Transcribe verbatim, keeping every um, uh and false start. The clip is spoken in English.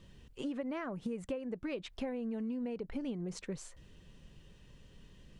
Even now he has gained the bridge, carrying your new-made Apillion, mistress.